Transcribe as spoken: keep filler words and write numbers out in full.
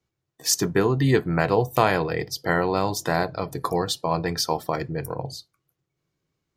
The stability of metal thiolates parallels that of the corresponding sulfide minerals.